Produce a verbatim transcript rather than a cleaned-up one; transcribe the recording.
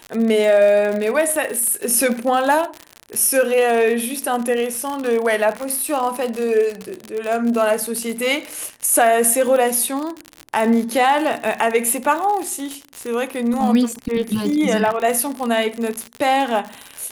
Mais, euh, mais ouais, ça, c- ce point-là serait euh, juste intéressant de ouais, la posture en fait de, de, de l'homme dans la société, sa, ses relations amicales euh, avec ses parents aussi. C'est vrai que nous, en Oui, tant c'est ce que que j'allais te filles, dire. la relation qu'on a avec notre père